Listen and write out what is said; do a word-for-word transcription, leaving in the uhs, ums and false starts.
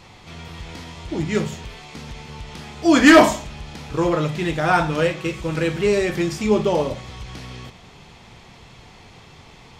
Uy, Dios. ¡Uy, Dios! Robert los tiene cagando, eh. Que con repliegue defensivo todo.